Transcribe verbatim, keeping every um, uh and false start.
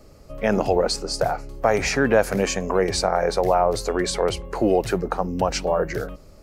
and the whole rest of the staff. By sheer definition, great size allows the resource pool to become much larger.